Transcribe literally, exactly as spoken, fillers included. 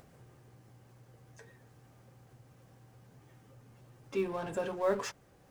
Do you want to go to work?